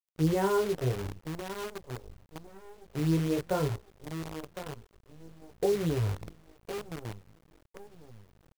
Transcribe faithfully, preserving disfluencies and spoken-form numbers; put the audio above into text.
Nyanggo, Inyekang, Onyo,